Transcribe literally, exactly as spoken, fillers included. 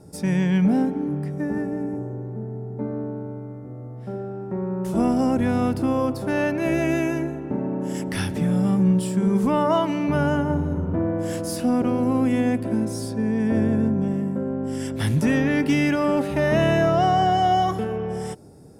만큼 버려도 되는 가벼운 추억만 서로의 가슴에 만들기로 해.